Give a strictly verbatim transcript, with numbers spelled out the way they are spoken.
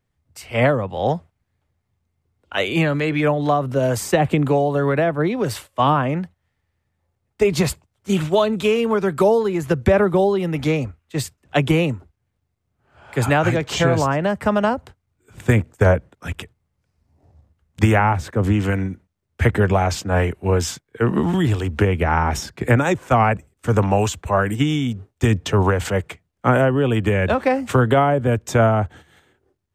terrible. I, you know, maybe you don't love the second goal or whatever. He was fine. They just need one game where their goalie is the better goalie in the game. Just a game. Because now they got I Carolina coming up. Think that, like, the ask of even Pickard last night was a really big ask. And I thought, for the most part, he did terrific. I, I really did. Okay. For a guy that uh,